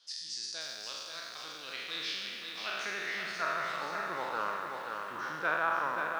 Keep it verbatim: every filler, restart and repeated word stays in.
systému, ale především snadno zpomenotovatelný. Tuším, ta hra